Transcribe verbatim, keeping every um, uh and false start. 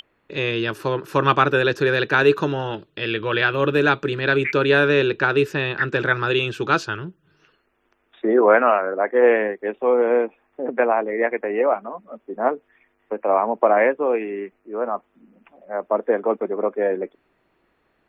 Eh, ya for, forma parte de la historia del Cádiz como el goleador de la primera victoria del Cádiz en, ante el Real Madrid en su casa, ¿no? Sí, bueno, la verdad que, que eso es de las alegrías que te lleva, ¿no? Al final, pues trabajamos para eso y, y bueno, aparte del golpe, yo creo que el equipo